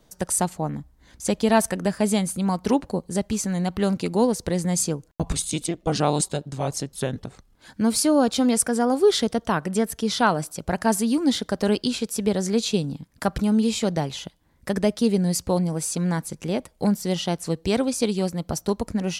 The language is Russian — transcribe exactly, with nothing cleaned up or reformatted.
таксофона. Всякий раз, когда хозяин снимал трубку, записанный на пленке голос произносил: «Опустите, пожалуйста, двадцать центов». Но все, о чем я сказала выше, это так, детские шалости, проказы юноши, которые ищут себе развлечения. Копнем еще дальше. Когда Кевину исполнилось семнадцать лет, он совершает свой первый серьезный поступок нарушения